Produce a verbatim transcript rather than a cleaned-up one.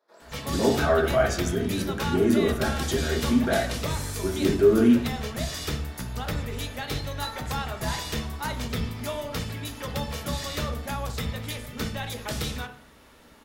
Low-power devices that use the piezo effect to generate feedback, with the ability